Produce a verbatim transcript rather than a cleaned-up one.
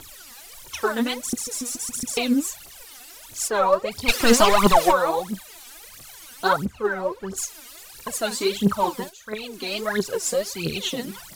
tournaments, games. So they take place all over the world um, through this association called the Train Gamers Association.